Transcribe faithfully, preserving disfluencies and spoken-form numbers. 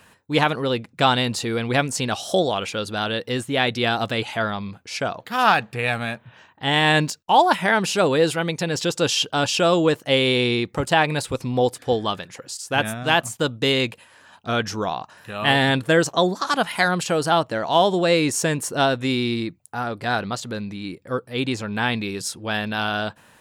we haven't really gone into, and we haven't seen a whole lot of shows about it, is the idea of a harem show. God damn it. And all a harem show is, Remington, is just a, sh- a show with a protagonist with multiple love interests. That's yeah. that's the big uh, draw. Go. And there's a lot of harem shows out there, all the way since uh, the, oh God, it must have been the eighties or nineties when uh,